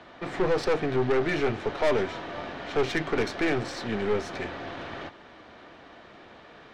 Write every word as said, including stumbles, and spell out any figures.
Put herself into revision for college, so she could experience university.